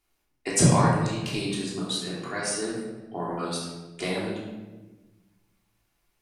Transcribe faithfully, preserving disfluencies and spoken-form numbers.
It's hard. Lee Cage's most impressive or most damaging